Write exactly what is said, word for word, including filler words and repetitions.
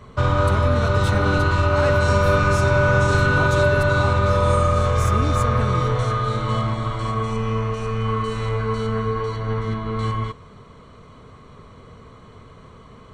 Talking about the challenge I've been facing with much of this podcast, seeing something